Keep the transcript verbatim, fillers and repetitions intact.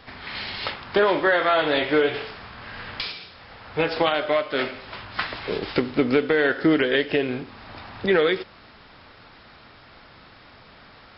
they don't grab on that good. That's why I bought the the, the, the Barracuda. It can, you know, it